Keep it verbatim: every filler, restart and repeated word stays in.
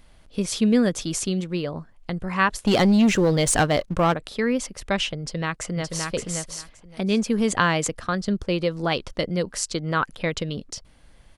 His humility seemed real, and perhaps the unusualness of it brought a curious expression to Maxineff's face, and into his eyes a contemplative light that Noakes did not care to meet.